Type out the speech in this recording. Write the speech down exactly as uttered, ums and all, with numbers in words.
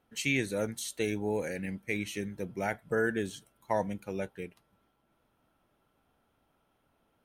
Archie is unstable and impatient; the Blackbird is calm and collected.